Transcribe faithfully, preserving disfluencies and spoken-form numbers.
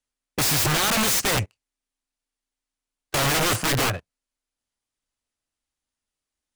This is not a mistake. Don't ever forget it.